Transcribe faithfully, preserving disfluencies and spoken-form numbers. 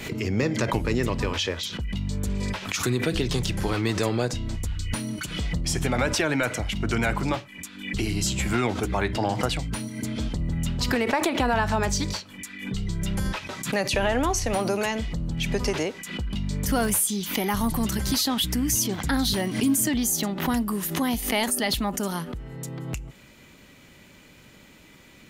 et même t'accompagner dans tes recherches. Tu connais pas quelqu'un qui pourrait m'aider en maths? C'était ma matière, les maths. Je peux te donner un coup de main. Et si tu veux, on peut parler de ton orientation. Tu connais pas quelqu'un dans l'informatique? Naturellement, c'est mon domaine. Je peux t'aider. Toi aussi, fais la rencontre qui change tout sur un jeune une solution point gouv point fr slash mentorat.